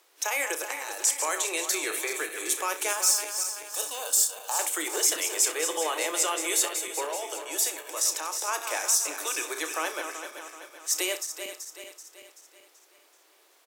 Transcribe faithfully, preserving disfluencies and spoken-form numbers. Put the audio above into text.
Tired of ads barging into your favorite news podcasts? Good news. Ad-free listening is available on Amazon Music for all the music plus top podcasts included with your Prime membership. Stay up, stay up, stay up, stay up.